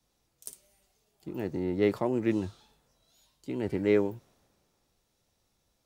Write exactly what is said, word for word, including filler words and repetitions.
Chiếc này thì dây khó nguyên rin nè. Chiếc này thì đeo